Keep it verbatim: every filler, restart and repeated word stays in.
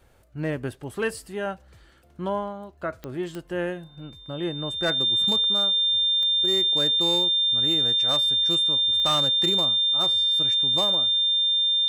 Не е без последствия, но както виждате, нали, не успях да го смъкна, при което, нали, вече аз се чувствах, оставаме трима, аз срещу двама.